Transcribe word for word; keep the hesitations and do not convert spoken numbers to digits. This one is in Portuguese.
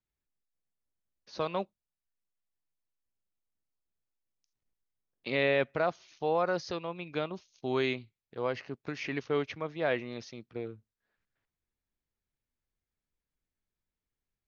Só não é para fora, se eu não me engano, foi. Eu acho que pro Chile foi a última viagem assim para